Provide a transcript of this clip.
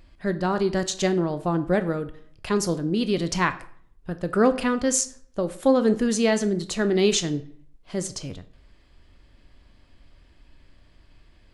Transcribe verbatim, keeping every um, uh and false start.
Her doughty Dutch general von Brederode counseled immediate attack, but the girl countess, though full of enthusiasm and determination, hesitated.